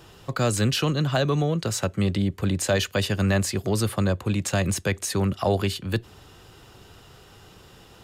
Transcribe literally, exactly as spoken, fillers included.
sind schon in Halbemond. Das hat mir die Polizeisprecherin Nancy Rose von der Polizeiinspektion Aurich-Witt